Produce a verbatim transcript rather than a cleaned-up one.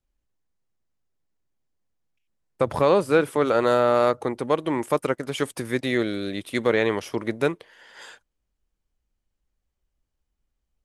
طب خلاص زي الفل. انا كنت برضو من فترة كده شفت فيديو اليوتيوبر يعني مشهور جدا.